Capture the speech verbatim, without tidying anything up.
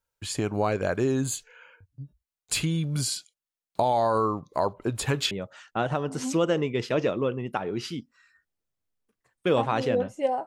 understand why that is. Teams are are intentional. 然后他们坐在那个小角落那里打游戏，被我发现了。